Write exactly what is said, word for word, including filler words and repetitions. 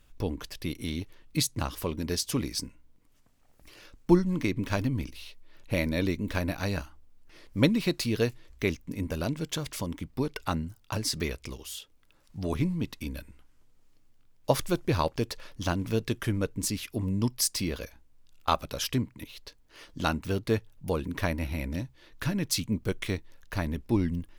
punkt de ist Nachfolgendes zu lesen. Bullen geben keine Milch, Hähne legen keine Eier. Männliche Tiere gelten in der Landwirtschaft von Geburt an als wertlos. Wohin mit ihnen? Oft wird behauptet, Landwirte kümmerten sich um Nutztiere. Aber das stimmt nicht. Landwirte wollen keine Hähne, keine Ziegenböcke, keine Bullen,